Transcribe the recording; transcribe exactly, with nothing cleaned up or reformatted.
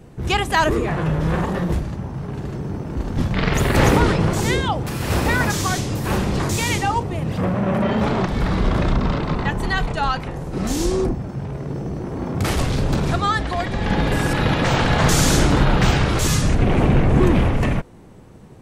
Get us out of here! Hurry, now! Tear it apart, Sweetheart. Just get it open! That's enough, dog. Come on, Gordon!